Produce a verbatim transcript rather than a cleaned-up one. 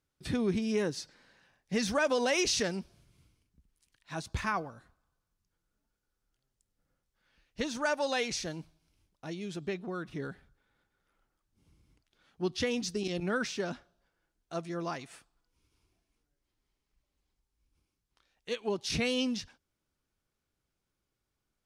who he is. His revelation has power. His revelation, I use a big word here, will change the inertia of your life. It will change